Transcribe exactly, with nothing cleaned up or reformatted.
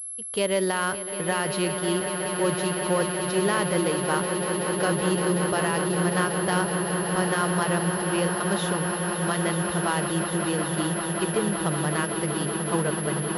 ꯀꯦꯔꯂꯥ ꯔꯥꯖ꯭ꯌꯒꯤ ꯀꯣꯓꯤꯀꯣꯗ ꯖꯤꯂꯥꯗ ꯂꯩꯕ ꯀꯕꯤꯂꯨꯝꯄꯔꯥꯒꯤ ꯃꯅꯥꯛꯇ ꯄꯅꯥꯃꯔꯝ ꯇꯨꯔꯦꯜ ꯑꯃꯁꯨꯡ ꯃꯅꯟꯊꯥꯕꯥꯗꯤ ꯇꯨꯔꯦꯜꯒꯤ ꯏꯇꯤꯟꯐꯝ ꯃꯅꯥꯛꯇꯒꯤ ꯍꯧꯔꯛꯄꯅꯤ꯫